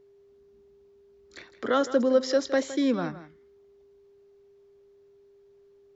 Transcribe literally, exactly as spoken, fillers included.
Просто было все спасибо.